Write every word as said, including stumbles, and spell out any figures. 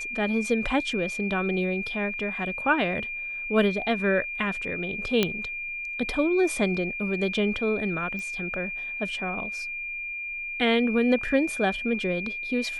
taste that his impetuous and domineering character had acquired, what it ever after maintained, a total ascendant over the gentle and modest temper of Charles. And when the prince left Madrid, he was